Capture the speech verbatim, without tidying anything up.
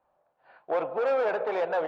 ஒரு குரு இடத்தில் என்ன